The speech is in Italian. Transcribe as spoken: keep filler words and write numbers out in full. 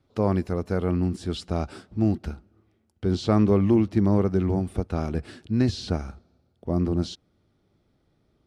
Attonita la terra al nunzio sta, muta, pensando all'ultima ora dell'uom fatale, né sa quando una